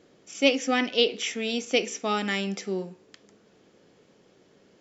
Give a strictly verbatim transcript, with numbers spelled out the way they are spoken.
six one eight three six four nine two